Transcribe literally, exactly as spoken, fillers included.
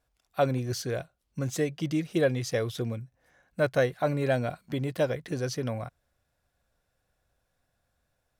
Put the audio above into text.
आंनि गोसोआ मोनसे गिदिर हिरानि सायावसोमोन, नाथाय आंनि रांआ बेनि थाखाय थोजासे नङा।